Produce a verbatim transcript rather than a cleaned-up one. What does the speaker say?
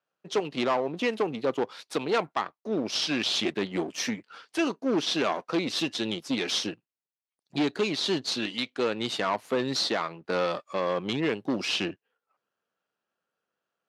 重题啦，我们今天重题叫做怎么样把故事写得有趣。这个故事啊，可以是指你自己的事，也可以是指一个你想要分享的呃名人故事。